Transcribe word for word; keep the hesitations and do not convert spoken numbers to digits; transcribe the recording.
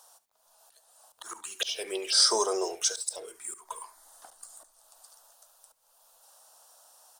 Drugi krzemień szurnął przez całe biurko.